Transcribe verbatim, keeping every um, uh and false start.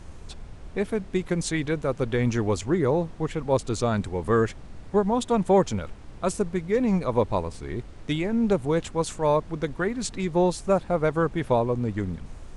If it be conceded that the danger was real, which it was designed to avert, were most unfortunate, as the beginning of a policy, the end of which was fraught with the greatest evils that have ever befallen the Union.